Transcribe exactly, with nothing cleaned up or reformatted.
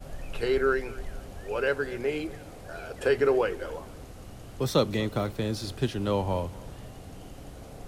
catering, whatever you need. Uh, take it away, Noah. What's up, Gamecock fans? This is pitcher Noah Hall.